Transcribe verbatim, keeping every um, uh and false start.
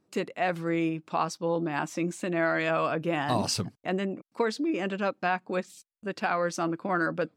did every possible massing scenario again. Awesome. And then, of course, we ended up back with the towers on the corner, but